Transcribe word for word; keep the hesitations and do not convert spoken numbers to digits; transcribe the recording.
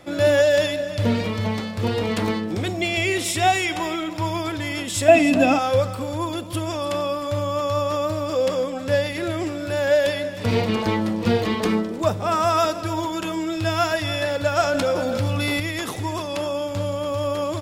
مني شي بلبلي شيدا وكوتم ليل ليل وهادور ملايل انا